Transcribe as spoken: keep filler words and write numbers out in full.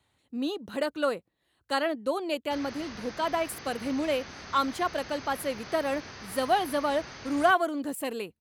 मी भडकलोय, कारण दोन नेत्यांमधील धोकादायक स्पर्धेमुळे आमच्या प्रकल्पाचे वितरण जवळजवळ रुळावरून घसरले.